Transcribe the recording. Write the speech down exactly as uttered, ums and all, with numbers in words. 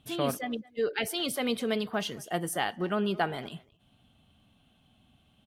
I think, you sent me too, I think you sent me too many questions at the set. We don't need that many.